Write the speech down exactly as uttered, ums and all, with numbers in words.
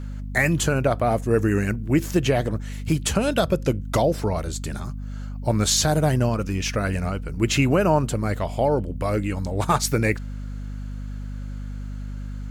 and turned up after every round with the jacket on. He turned up at the Golf Writers dinner on the Saturday night of the Australian Open, which he went on to make a horrible bogey on the last the next